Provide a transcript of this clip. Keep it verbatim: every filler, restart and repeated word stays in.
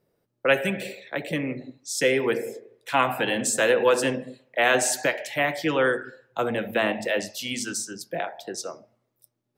But I think I can say with confidence that it wasn't as spectacular of an event as Jesus' baptism.